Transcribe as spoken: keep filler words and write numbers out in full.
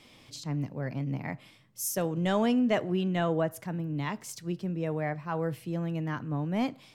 each time that we're in there. So knowing that we know what's coming next, we can be aware of how we're feeling in that moment